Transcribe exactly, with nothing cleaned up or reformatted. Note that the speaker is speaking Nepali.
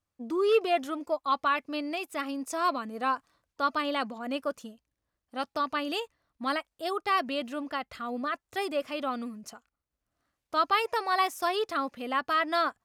दुई बेडरुमको अपार्टमेन्ट नै चाहिन्छ भनेर तपाईँलाई भनेको थिएँ र तपाईँले मलाई एउटा बेडरुमका ठाउँ मात्रै देखाइरहनुहुन्छ। तपाईँ त मलाई सही ठाउँ फेला पार्न